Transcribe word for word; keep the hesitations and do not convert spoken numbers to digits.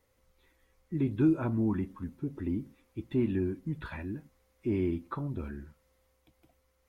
Les deux hameaux les plus peuplés étaient Le Hutrel et Candolle.